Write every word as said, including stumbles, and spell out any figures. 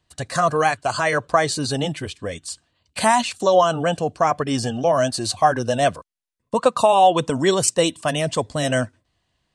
to counteract the higher prices and interest rates. Cash flow on rental properties in Lawrence is harder than ever. Book a call with the Real Estate Financial Planner